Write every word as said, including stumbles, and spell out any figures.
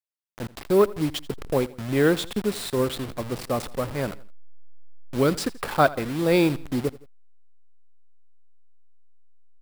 until it reached the point nearest to the sources of the Susquehanna, whence it cut a lane through the